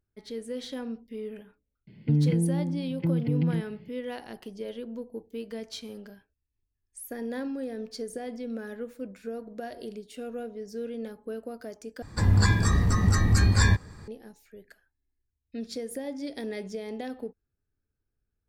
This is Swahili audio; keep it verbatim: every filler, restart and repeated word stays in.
Anachezesha mpira. Mchezaji yuko nyuma ya mpira akijaribu kupiga chenga. Sanamu ya mchezaji maarufu Drogba ilichorwa vizuri na kuwekwa katika Afrika. Mchezaji anajiandaa ku